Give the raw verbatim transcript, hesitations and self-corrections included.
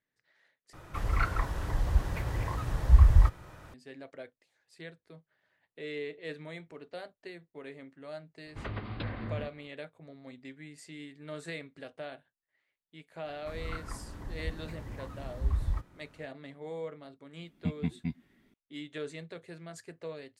En la práctica, ¿cierto? Eh, es muy importante, por ejemplo, antes para mí era como muy difícil, no sé, emplatar. Y cada vez eh, los emplatados me quedan mejor, más bonitos. Y yo siento que es más que todo de,